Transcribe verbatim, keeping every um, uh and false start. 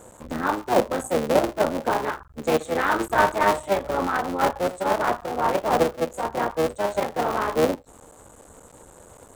धाम पर उपस्थित देव प्रमुखांना जय श्रीराम સાથે શેર કરવામાં આવ્યું. પોસ્ટર રાત પ્રવાહે ઓડિયો ક્લિપ સાથે આ પોસ્ટર શેર કરવામાં આવ્યું.